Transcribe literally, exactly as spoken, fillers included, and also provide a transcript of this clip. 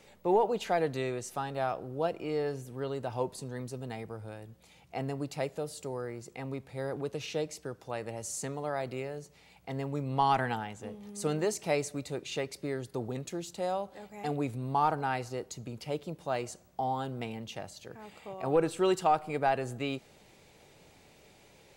But what we try to do is find out what is really the hopes and dreams of a neighborhood, and then we take those stories and we pair it with a Shakespeare play that has similar ideas, and then we modernize it. Mm-hmm. So in this case, we took Shakespeare's The Winter's Tale, okay. and we've modernized it to be taking place on Manchester. Oh, cool. And what it's really talking about is the